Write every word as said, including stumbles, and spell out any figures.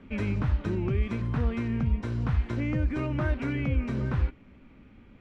Waiting for you, you girl, my dream.